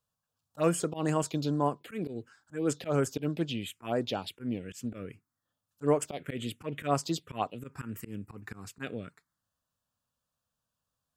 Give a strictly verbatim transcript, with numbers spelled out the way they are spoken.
The hosts are Barney Hoskins and Mark Pringle, and it was co-hosted and produced by Jasper Muriss and Bowie. The Rocks Back Pages podcast is part of the Pantheon Podcast Network.